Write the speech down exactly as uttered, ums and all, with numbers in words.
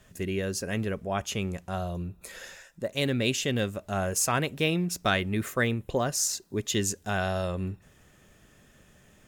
videos, and I ended up watching um, the animation of uh, Sonic games by New Frame Plus, which is um,